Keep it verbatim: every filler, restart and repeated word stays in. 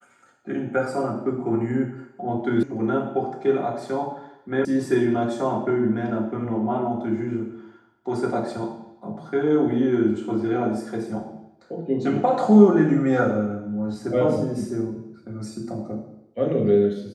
Tu es une personne un peu connue, on te juge pour n'importe quelle action, même si c'est une action un peu humaine, un peu normale, on te juge pour cette action. Après, oui, je choisirais la discrétion. Ok, J'aime ok. pas trop les lumières, euh, moi, je sais pas Ouais, si c'est c'est aussi ton cas. ouais, non, mais c'est